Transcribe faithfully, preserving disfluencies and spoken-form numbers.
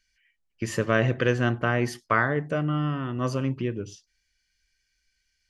que você vai representar a Esparta na, nas Olimpíadas.